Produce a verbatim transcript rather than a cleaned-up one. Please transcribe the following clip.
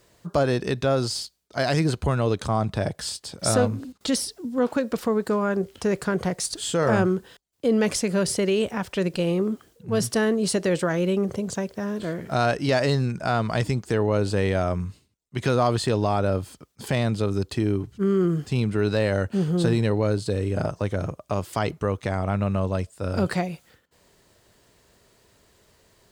but it, it does, I, I think it's important to know the context. So um, just real quick before we go on to the context. Sure. Um, in Mexico City, after the game was mm-hmm. done, you said there's rioting and things like that? Or uh, Yeah, in um, I think there was a, um, because obviously a lot of fans of the two mm. teams were there. Mm-hmm. So I think there was a, uh, like a, a fight broke out. I don't know, like the... Okay.